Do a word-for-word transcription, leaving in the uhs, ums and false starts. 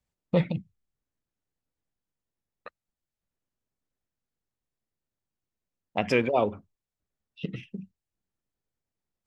هترجعوا.